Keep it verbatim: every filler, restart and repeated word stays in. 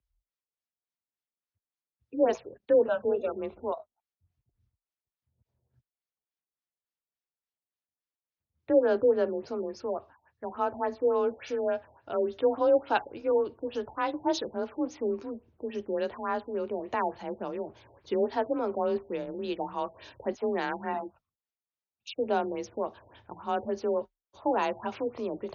Yes，对的，对的，没错。对的，对的，没错，没错。然后他就是，呃，之后又反又就是他一开始他的父亲不就是觉得他是有点大材小用，觉得他这么高的学历，然后他竟然还是的，没错。然后他就后来他父亲也对